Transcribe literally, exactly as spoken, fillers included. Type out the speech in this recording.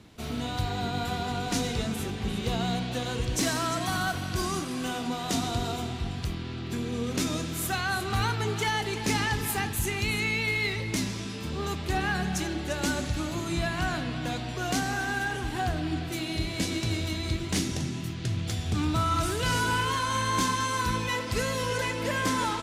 yang setia terjalar purnama, turut sama menjadikan saksi luka cintaku yang tak berhenti. Malam yang ku reka